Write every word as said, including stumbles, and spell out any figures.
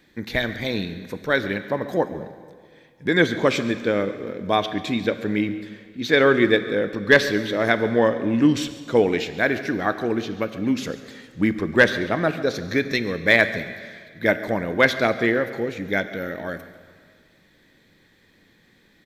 and campaign for president from a courtroom. And then there's a question that uh, Bosco teased up for me. He said earlier that uh, progressives uh, have a more loose coalition. That is true. Our coalition is much looser. We progressives. I'm not sure that's a good thing or a bad thing. You've got Cornel West out there, of course. You've got uh, our